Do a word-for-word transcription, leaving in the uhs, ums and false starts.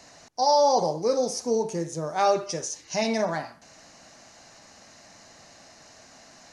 All the little school kids are out just hanging around.